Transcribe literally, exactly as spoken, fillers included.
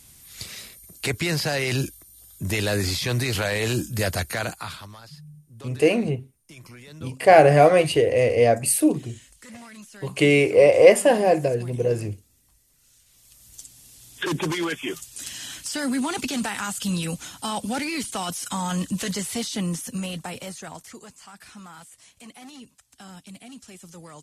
¿Qué piensa él de la decisión de Israel de atacar a Hamas? Entende? E, cara, realmente é, é absurdo. Porque é essa é a realidade no Brasil. Good to be with you. Sir, we want to begin by asking you, uh, what are your thoughts on the decisions made by Israel to attack Hamas in any uh, in any place of the world?